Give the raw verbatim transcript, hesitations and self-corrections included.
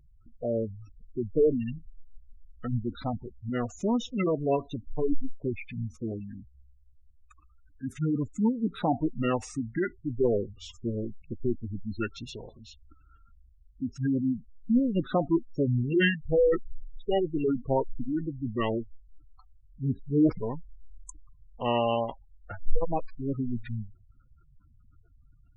of the body and the trumpet. Now, firstly, I'd like to pose a question for you. If you were to feel the trumpet, now forget the dogs for the purpose of this exercise. If you were to feel the trumpet from the lead pipe, start of the lead pipe to the end of the valve with water, uh, how much water would you